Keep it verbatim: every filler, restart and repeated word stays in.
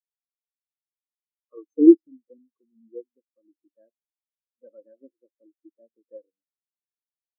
El cel s'entén com un lloc de felicitat, de vegades de felicitat eterna.